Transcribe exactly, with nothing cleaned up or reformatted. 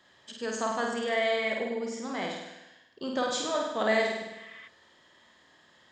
Que eu só fazia, eh, o ensino médio. Então tinha um outro colégio que